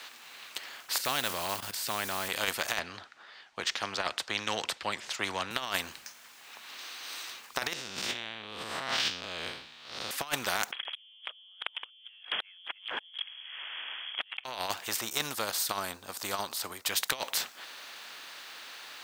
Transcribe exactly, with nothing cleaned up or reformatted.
Sine of r is sine I over n, which comes out to be zero point three one nine. That is, find that r is the inverse sine of the answer we've just got.